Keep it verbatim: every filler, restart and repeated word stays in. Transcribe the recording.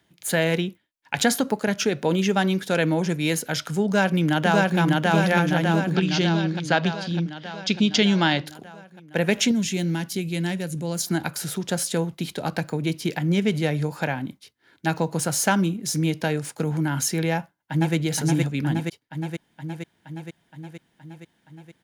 céry a často pokračuje ponižovaním, ktoré môže viesť až k vulgárnym nadávkam, nadávkam, ublíženiu, zabitím či k ničeniu majetku. Pre väčšinu žien matiek je najviac bolestné, ak sú súčasťou týchto atakov detí a nevedia ich ochrániť, nakoľko sa sami zmietajú v kruhu násilia a nevedia sa z neho vymaniť.